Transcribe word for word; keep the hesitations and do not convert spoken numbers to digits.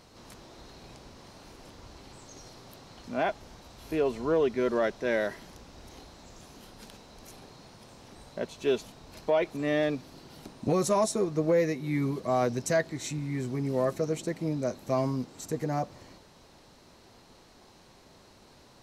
That feels really good right there. That's just biting in. Well, it's also the way that you, uh, the tactics you use when you are feather sticking, that thumb sticking up.